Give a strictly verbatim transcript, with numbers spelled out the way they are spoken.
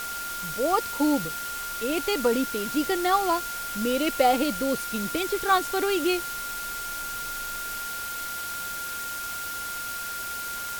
ब्हौत खूब ! एह् ते बड़ी तेजी कन्नै होआ। मेरे पैहे दो सकिंटें च ट्रांसफर होई गे।